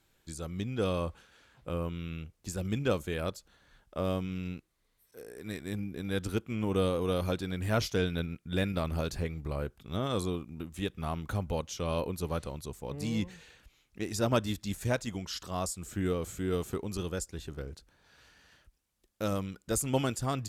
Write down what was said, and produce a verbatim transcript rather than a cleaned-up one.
dieser Minder, ähm, dieser Minderwert ähm, in, in, in der dritten oder, oder halt in den herstellenden Ländern halt hängen bleibt. Ne? Also Vietnam, Kambodscha und so weiter und so fort. Mhm. Die, ich sag mal, die, die Fertigungsstraßen für, für, für unsere westliche Welt. Ähm, das sind momentan